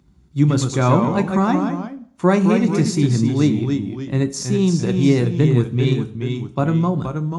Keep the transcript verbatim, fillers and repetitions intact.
"You must go?" I cried, for I hated to see him leave, and it seemed that he had been with me but a moment.